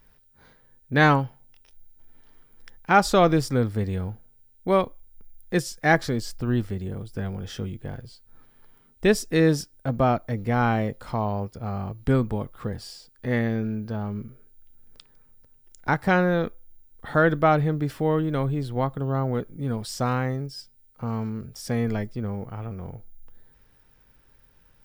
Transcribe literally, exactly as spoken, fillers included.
Now, I saw this little video. Well, it's actually it's three videos that I want to show you guys. This is about a guy called uh, Billboard Chris, and um, I kind of heard about him before. You know, he's walking around with you know signs um, saying like you know I don't know